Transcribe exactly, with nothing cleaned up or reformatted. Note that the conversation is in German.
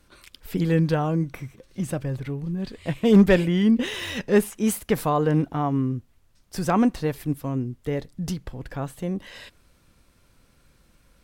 Vielen Dank, Isabel Rohner in Berlin. Es ist gefallen am Zusammentreffen von der Die Podcastin.